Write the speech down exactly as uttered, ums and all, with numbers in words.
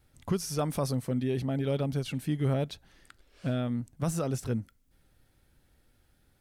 Kurze Zusammenfassung von dir. Ich meine, die Leute haben es jetzt schon viel gehört. Ähm, was ist alles drin?